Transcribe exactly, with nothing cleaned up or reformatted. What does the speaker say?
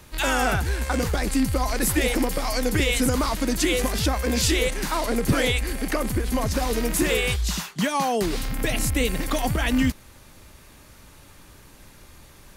Uh, and the bang teeth out of the stick, I'm about in the bits, and I'm out for the G, start shouting the shit, out in the brick, the guns pitch much louder than titch. Yo, best in, got a brand new